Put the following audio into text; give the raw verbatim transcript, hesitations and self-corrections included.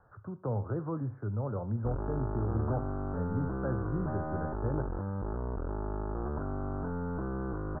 tout en révolutionnant leur mise en scène, théorisant l'espace vide de la scène.